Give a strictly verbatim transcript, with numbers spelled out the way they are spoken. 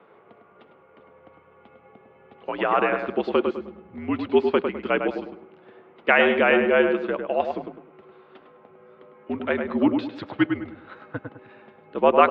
Oh ja, der erste Bossfight ist ein Multi-Bossfight gegen drei Bosse. Geil, geil, geil, das wäre awesome. Und ein Grund zu quitten. Da war